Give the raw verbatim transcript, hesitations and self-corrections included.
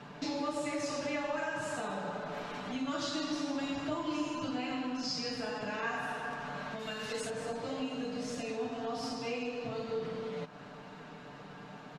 Com você sobre a oração. E nós tivemos um momento tão lindo, né, uns dias atrás, uma manifestação tão linda do Senhor no nosso meio, quando